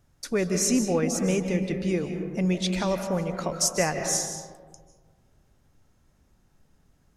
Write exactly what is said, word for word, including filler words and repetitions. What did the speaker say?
where the Z-Boys made their debut and reached California cult status.